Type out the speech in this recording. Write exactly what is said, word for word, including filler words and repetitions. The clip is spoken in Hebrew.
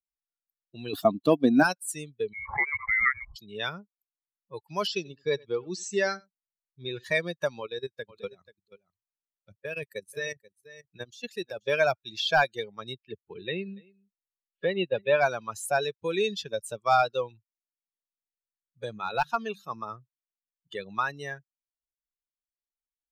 ומלחמתו בנאצים במלחמת השנייה, או כמו שהיא נקראת ברוסיה, מלחמת המולדת הגדולה. בפרק הזה נמשיך לדבר על הפלישה הגרמנית לפולין, ונדבר על המסע לפולין של הצבא האדום. במהלך המלחמה, גרמניה